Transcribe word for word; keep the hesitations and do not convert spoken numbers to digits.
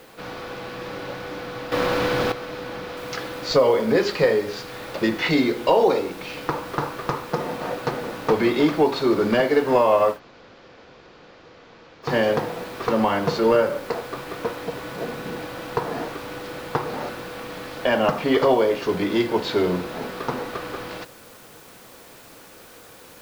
So in this case, the P O H will be equal to the negative log ten to the minus eleven. And our P O H will be equal to